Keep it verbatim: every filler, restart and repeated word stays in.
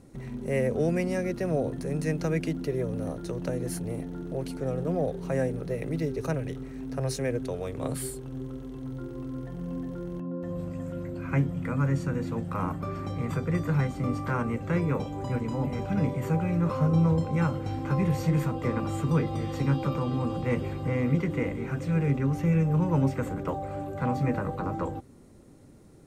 えー、多めにあげても全然食べきってるような状態ですね。大きくなるのも早いので、見ていてかなり楽しめると思います。はい、いかがでしたでしょうか。えー、昨日配信した熱帯魚よりも、えー、かなり餌食いの反応や食べる仕草っていうのがすごい違ったと思うので、えー、見てて爬虫類両生類の方がもしかすると楽しめたのかなと